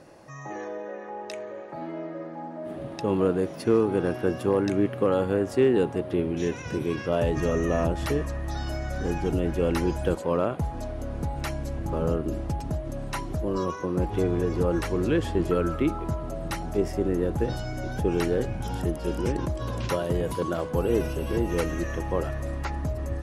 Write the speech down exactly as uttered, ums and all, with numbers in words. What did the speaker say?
তোমরা দেখছো এখানে একটা জল বিট করা হয়েছে যাতে টেবিলের থেকে গায়ে জল না আসে, এর জন্য জল বিটটা করা। কারণ কোনো রকমের টেবিলে জল পড়লে সে জলটি বেসিনে যাতে চলে যায়, সেজন্য গায়ে যাতে না পড়ে, এর জন্য জল বিটটা করা।